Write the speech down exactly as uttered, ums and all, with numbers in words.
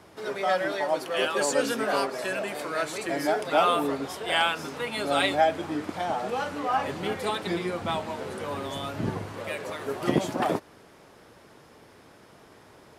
that we had earlier was yeah, this isn't an opportunity for us to. And that, that uh, was, yeah, and the thing is, I had to be passed. And me talking to you about what was going on, we got clarification.